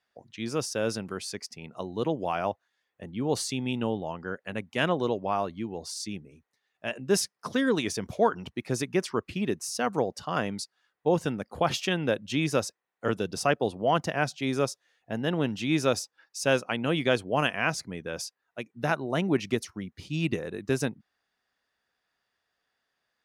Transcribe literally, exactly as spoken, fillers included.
Jesus says in verse sixteen, a little while, and you will see me no longer, and again a little while you will see me. And this clearly is important because it gets repeated several times, both in the question that Jesus or the disciples want to ask Jesus, and then when Jesus says, I know you guys want to ask me this, like that language gets repeated. It doesn't